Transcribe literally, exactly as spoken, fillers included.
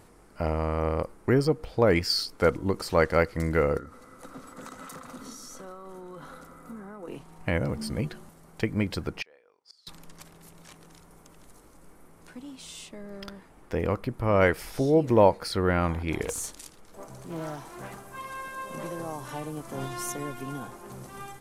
Uh, where's a place that looks like I can go? So, where are we? Hey, that looks neat. Take me to the jails. Pretty sure... They occupy four blocks around here. Yeah. Maybe they're all hiding at the Saravina.